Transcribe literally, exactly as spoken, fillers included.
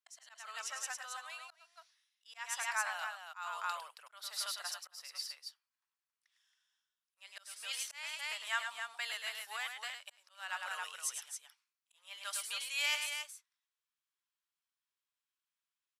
en la provincia de Santo Domingo y ha sacado a otro, proceso tras proceso. En el dos mil seis teníamos un P L D fuerte en toda la provincia. En el dos mil diez